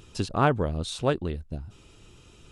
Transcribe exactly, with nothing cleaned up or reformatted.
his eyebrows slightly at that.